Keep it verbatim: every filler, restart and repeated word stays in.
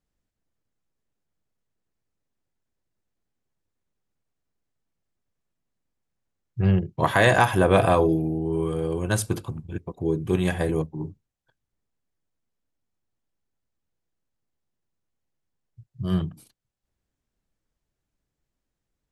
مم. وحياة أحلى بقى و... وناس بتقدرك والدنيا حلوة. مم.